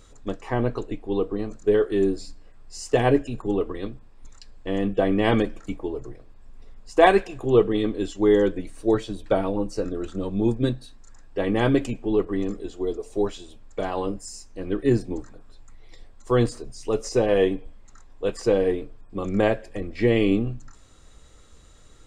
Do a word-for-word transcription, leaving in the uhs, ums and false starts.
mechanical equilibrium, there is static equilibrium and dynamic equilibrium. Static equilibrium is where the forces balance and there is no movement. Dynamic equilibrium is where the forces balance and there is movement. For instance, let's say, let's say Mehmet and Jane